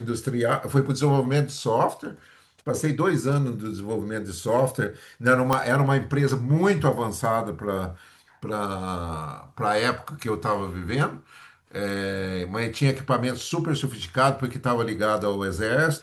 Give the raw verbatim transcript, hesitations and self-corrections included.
industrial, fui para o desenvolvimento de software. Passei dois anos do desenvolvimento de software. Era uma, era uma empresa muito avançada para para a época que eu estava vivendo, é, mas tinha equipamento super sofisticado porque estava ligado ao exército.